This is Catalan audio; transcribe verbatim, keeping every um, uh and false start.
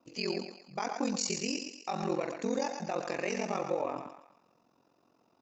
va coincidir amb l'obertura del carrer de Balboa.